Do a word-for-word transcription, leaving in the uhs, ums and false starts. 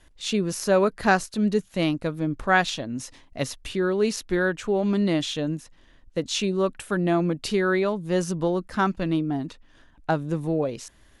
She was so accustomed to think of impressions as purely spiritual monitions that she looked for no material, visible accompaniment of the voice.